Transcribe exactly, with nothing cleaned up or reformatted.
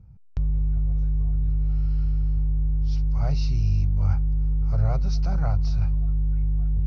спасибо, рада стараться.